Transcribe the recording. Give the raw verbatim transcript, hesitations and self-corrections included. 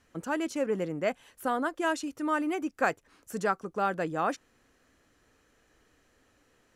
Antalya çevrelerinde sağanak yağış ihtimaline dikkat. Sıcaklıklarda yağış